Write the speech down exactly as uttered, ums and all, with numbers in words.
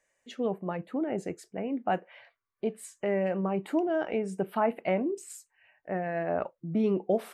The ritual of Maytuna is explained, but it's uh, Maytuna is the five M's uh, being offered